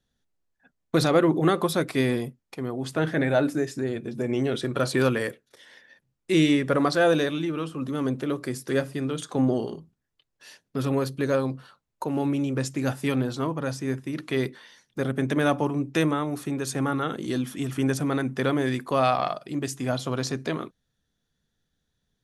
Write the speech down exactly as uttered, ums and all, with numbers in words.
Pues a ver, una cosa que, que me gusta en general desde, desde niño siempre ha sido leer. Y, pero más allá de leer libros, últimamente lo que estoy haciendo es como, no sé cómo explicar, como mini investigaciones, ¿no? Por así decir, que de repente me da por un tema un fin de semana y el, y el fin de semana entero me dedico a investigar sobre ese tema.